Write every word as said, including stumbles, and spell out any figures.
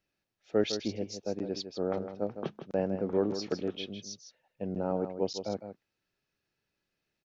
First he had studied Esperanto, then the world's religions, and now it was up.